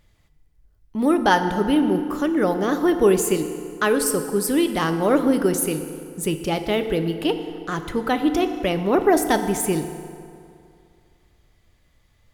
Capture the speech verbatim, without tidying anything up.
মোৰ বান্ধৱীৰ মুখখন ৰঙা হৈ পৰিছিল আৰু চকুযুৰি ডাঙৰ হৈ গৈছিল যেতিয়া তাইৰ প্ৰেমিকে আঁঠু কাঢ়ি তাইক প্ৰেমৰ প্ৰস্তাৱ দিছিল।